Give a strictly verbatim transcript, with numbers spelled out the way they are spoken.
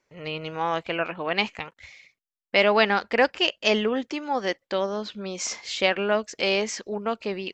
ni, ni modo de que lo rejuvenezcan. Pero bueno, creo que el último de todos mis Sherlocks es uno que vi